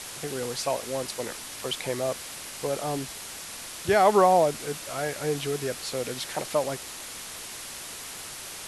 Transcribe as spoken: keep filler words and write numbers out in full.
I think we only saw it once when it first came up. But, um, yeah, overall, I, it, I, I enjoyed the episode. I just kind of felt like